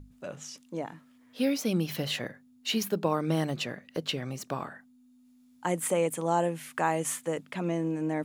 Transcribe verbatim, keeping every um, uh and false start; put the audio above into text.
this. Yeah. Here's Amy Fisher. She's the bar manager at Jeremy's bar. I'd say it's a lot of guys that come in and they're